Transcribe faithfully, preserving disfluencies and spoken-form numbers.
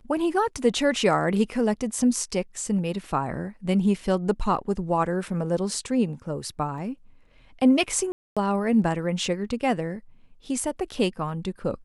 When he got to the churchyard, he collected some sticks and made a fire. Then he filled the pot with water from a little stream close by, and mixing flour and butter and sugar together, he set the cake on to cook.